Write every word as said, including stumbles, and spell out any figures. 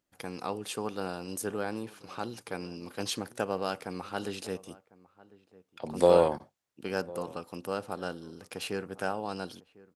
كان اول شغل انزله يعني في محل، كان ما كانش مكتبة بقى، كان محل جيلاتي. كنت واقف الله. بجد والله، كنت واقف على الكاشير بتاعه، انا